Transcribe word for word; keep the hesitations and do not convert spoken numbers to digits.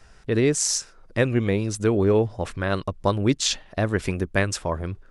It is and remains the will of man upon which everything depends for him.